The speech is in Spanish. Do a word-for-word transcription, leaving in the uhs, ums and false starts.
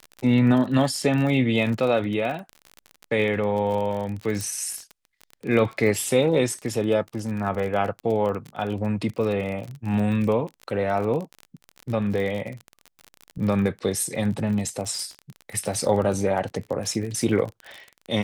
Y no no sé muy bien todavía, pero, pues, lo que sé es que sería, pues, navegar por algún tipo de mundo creado donde donde, pues, entren estas estas obras de arte, por así decirlo.